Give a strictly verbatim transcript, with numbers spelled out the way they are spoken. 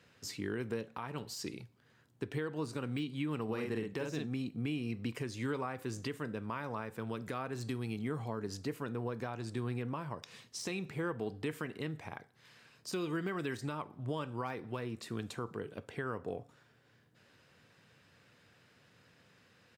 here that I don't see. The parable is going to meet you in a way that it doesn't meet me, because your life is different than my life, and what God is doing in your heart is different than what God is doing in my heart. Same parable, different impact. So remember, there's not one right way to interpret a parable.